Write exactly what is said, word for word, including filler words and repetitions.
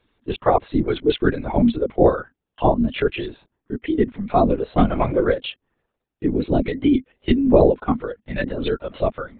This prophecy was whispered in the homes of the poor, taught in the churches, repeated from father to son among the rich. It was like a deep, hidden well of comfort in a desert of suffering.